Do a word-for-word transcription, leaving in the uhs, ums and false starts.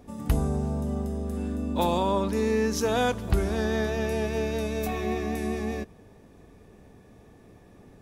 all is at rest.